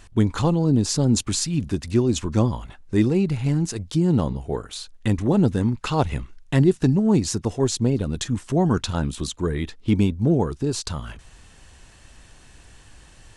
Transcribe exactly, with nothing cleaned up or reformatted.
When Conall and his sons perceived that the gillies were gone, they laid hands again on the horse, and one of them caught him. And if the noise that the horse made on the two former times was great, he made more this time.